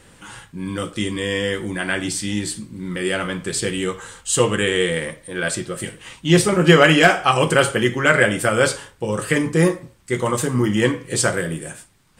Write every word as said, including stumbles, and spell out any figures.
no tiene un análisis medianamente serio sobre la situación. Y esto nos llevaría a otras películas realizadas por gente que conoce muy bien esa realidad.